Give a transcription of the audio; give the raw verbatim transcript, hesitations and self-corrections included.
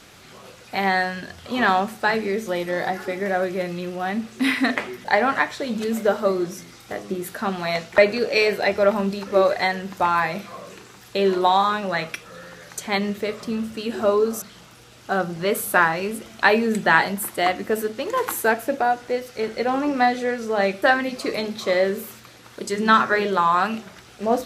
And, you know, five years later, I figured I would get a new one. I don't actually use the hose that these come with. What I do is I go to Home Depot and buy a long, like ten fifteen feet hose of this size. I use that instead because the thing that sucks about this is it only measures like seventy-two inches, which is not very long. Most